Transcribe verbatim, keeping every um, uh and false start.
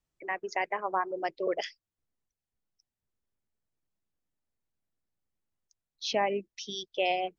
इतना भी ज्यादा हवा में मत उड़। चल ठीक है।